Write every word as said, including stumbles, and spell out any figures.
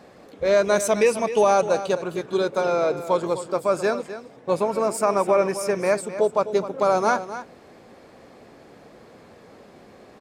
É, nessa mesma toada que a Prefeitura tá, de Foz do Iguaçu está fazendo, nós vamos lançar agora nesse semestre o Poupa Tempo Paraná,